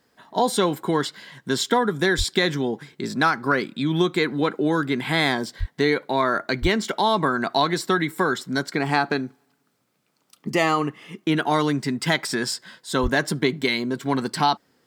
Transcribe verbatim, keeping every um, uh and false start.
Also, of course, the start of their schedule is not great. You look at what Oregon has. They are against Auburn August thirty-first, and that's going to happen down in Arlington, Texas. So that's a big game. That's one of the top